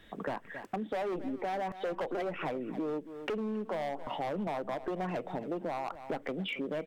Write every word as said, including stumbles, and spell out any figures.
嘅。咁所以而家咧，稅局咧係要經過海外嗰邊咧，係同呢個入境處咧